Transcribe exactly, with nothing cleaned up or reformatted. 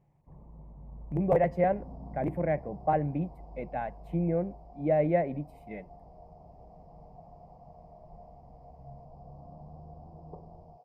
Mundu aberatsean, Kaliforniako Palm Beach eta Chinon ia-ia iritsi ziren.